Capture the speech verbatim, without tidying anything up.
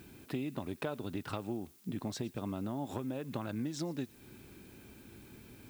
dans le cadre des travaux du Conseil permanent, remettre dans la maison des